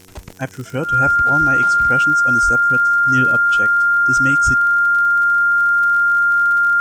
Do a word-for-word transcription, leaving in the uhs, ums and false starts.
I prefer to have all my expressions on a separate nil object. This makes it